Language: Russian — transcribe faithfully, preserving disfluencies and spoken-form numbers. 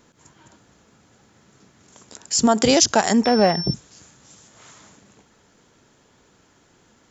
смотрешка нтв